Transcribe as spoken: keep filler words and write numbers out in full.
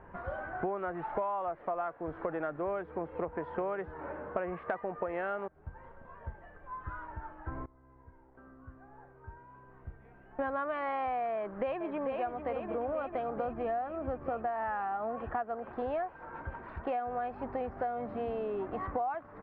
Vou nas escolas falar com os coordenadores, com os professores, para a gente estar acompanhando. Meu nome é David Miguel Monteiro Brum, eu tenho doze anos, eu sou da ONG Casa Luquinhas, que é uma instituição de esportes.